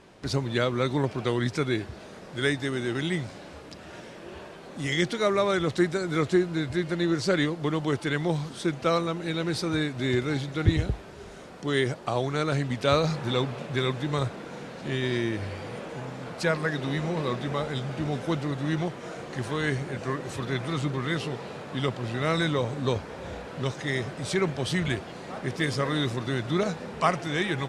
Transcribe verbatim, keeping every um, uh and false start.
Empezamos ya a hablar con los protagonistas de, de la I T B de Berlín. Y en esto que hablaba de los treinta, de los treinta, del treinta aniversario, bueno, pues tenemos sentado en la, en la mesa de, de Radio Sintonía, pues a una de las invitadas de la, de la última eh, charla que tuvimos, la última, el último encuentro que tuvimos, que fue el Fuerteventura Su Progreso y los profesionales, los, los, los que hicieron posible este desarrollo de Fuerteventura, parte de ellos, ¿no?